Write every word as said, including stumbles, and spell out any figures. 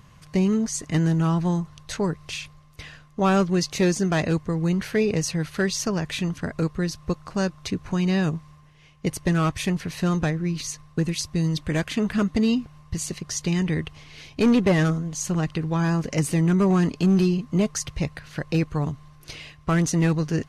things and the novel Torch. Wild was chosen by Oprah Winfrey as her first selection for Oprah's Book Club two point oh. It's been optioned for film by Reese Witherspoon's production company, Pacific Standard. IndieBound selected Wild as their number one indie next pick for April. Barnes and Noble de-